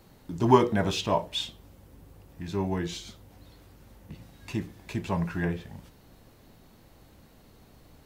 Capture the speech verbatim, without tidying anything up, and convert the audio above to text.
the work never stops. He's always keep, keeps on creating.